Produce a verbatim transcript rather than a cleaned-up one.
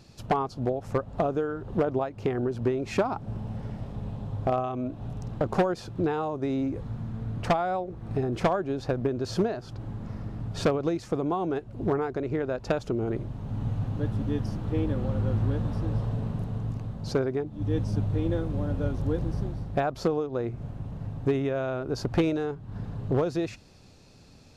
responsible for other red light cameras being shot. Um, of course, now the trial and charges have been dismissed, so at least for the moment, we're not going to hear that testimony. But you did subpoena one of those witnesses? Say it again? You did subpoena one of those witnesses? Absolutely. The, uh, the subpoena was issued